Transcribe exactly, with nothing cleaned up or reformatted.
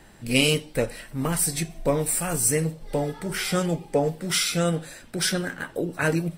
Guenta, massa de pão, fazendo pão, puxando o pão, puxando, puxando ali o